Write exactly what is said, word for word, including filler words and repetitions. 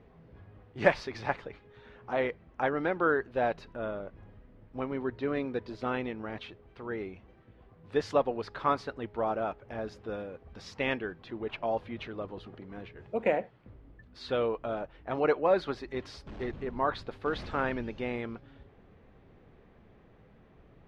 Yes, exactly. I I remember that uh, when we were doing the design in Ratchet three, this level was constantly brought up as the, the standard to which all future levels would be measured. Okay. So, uh, and what it was was it's it, it marks the first time in the game